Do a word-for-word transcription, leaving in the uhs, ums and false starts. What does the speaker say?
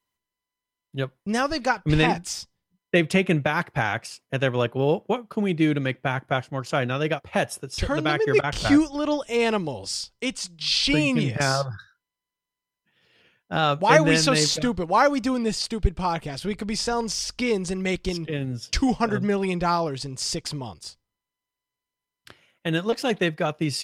Yep. Now they've got I mean, pets. They, they've taken backpacks and they were like, well, what can we do to make backpacks more exciting? Now they got pets that sit Turn in the back of your backpack. Cute little animals. It's genius. So uh, Why are we so stupid? Got... Why are we doing this stupid podcast? We could be selling skins and making skins. two hundred million dollars in six months. And it looks like they've got these